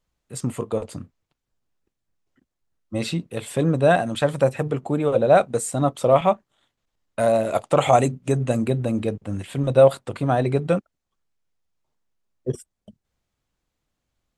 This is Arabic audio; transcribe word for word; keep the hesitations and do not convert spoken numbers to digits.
اسمه فورجاتن. ماشي، الفيلم ده انا مش عارف انت هتحب الكوري ولا لا، بس انا بصراحة آه، اقترحه عليك جدا جدا جدا. الفيلم ده واخد تقييم عالي جدا.